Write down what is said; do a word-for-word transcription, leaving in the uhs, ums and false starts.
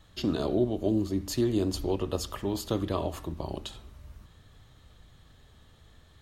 Nach der Eroberung Siziliens wurde das Kloster wieder aufgebaut.